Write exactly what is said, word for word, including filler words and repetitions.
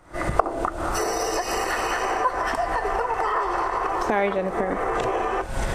Sorry, Jennifer.